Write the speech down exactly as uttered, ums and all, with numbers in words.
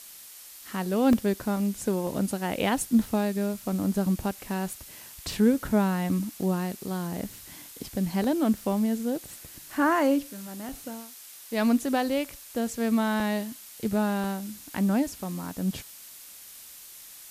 Hallo und willkommen zu unserer ersten Folge von unserem Podcast True Crime Wildlife. Ich bin Helen und vor mir sitzt... Hi, ich bin Vanessa. Wir haben uns überlegt, dass wir mal über ein neues Format im